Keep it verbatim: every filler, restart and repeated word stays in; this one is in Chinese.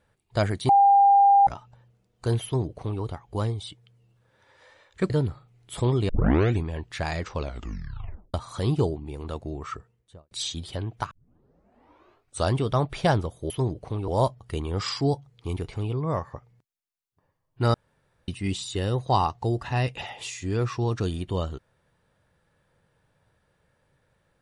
但是金啊跟孙悟空有点关系。这个呢从两人里面摘出来的很有名的故事叫齐天大，咱就当骗子唬孙悟空，我给您说您就听一乐呵。那一句闲话勾开学说这一段